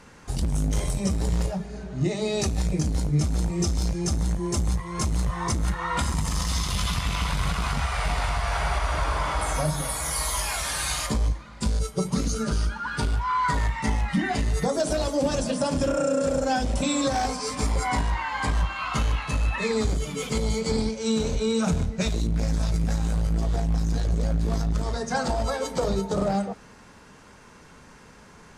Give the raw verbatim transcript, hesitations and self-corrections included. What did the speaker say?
Yeah. The business. ¿Dónde están las mujeres que están tranquilas? Eh, eh, eh, eh, hey, no vengas el tiempo, aprovecha el momento y